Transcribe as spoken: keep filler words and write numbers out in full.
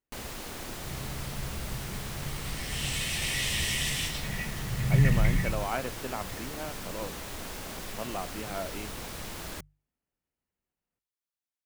ايوه، ما انت لو عارف تلعب بيها خلاص هتطلع بيها ايه.